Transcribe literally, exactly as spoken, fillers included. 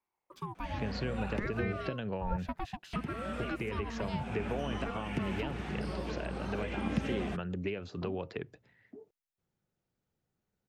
Finsrummet efter noten en gång, och det liksom, det var inte han egentligen typ så här, det var inte hans stil, men det blev så då typ.